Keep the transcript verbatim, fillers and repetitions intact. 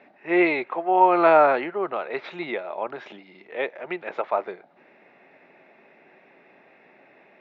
Hey, come on lah. You know not? Actually, ah, honestly, I, I mean, as a father,